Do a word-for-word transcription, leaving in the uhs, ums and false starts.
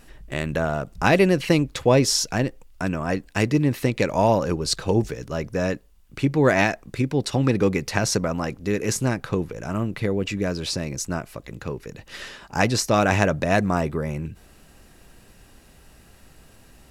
And uh, I didn't think twice. I, I know I, I didn't think at all it was COVID. Like that people were at, people told me to go get tested, but I'm like, dude, it's not COVID. I don't care what you guys are saying. It's not fucking COVID. I just thought I had a bad migraine.